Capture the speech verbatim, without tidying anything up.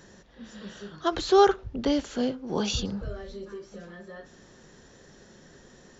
обзор дф восемь